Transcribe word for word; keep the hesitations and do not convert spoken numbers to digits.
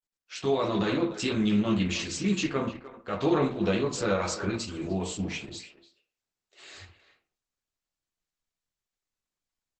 что оно дает тем немногим счастливчикам, которым удается раскрыть его сущность.